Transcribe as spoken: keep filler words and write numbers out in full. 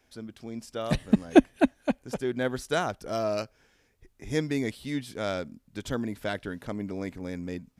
in between stuff, and like this dude never stopped. Uh, him being a huge uh, determining factor in coming to Lincoln Land made